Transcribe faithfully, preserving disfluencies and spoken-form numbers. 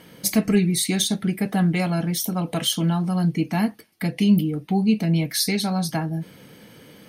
Aquesta prohibició s'aplica també a la resta del personal de l'entitat que tingui o pugui tenir accés a les dades.